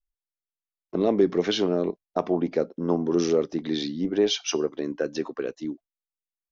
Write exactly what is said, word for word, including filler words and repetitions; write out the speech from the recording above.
En l'àmbit professional, ha publicat nombrosos articles i llibres sobre aprenentatge cooperatiu.